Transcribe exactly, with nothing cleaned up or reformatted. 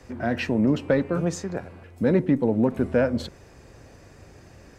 actual newspaper. Let me see that. Many people have looked at that and said,